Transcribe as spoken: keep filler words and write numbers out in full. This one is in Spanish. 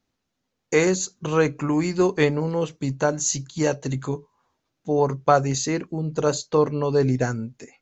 Es recluido en un hospital psiquiátrico por padecer un trastorno delirante.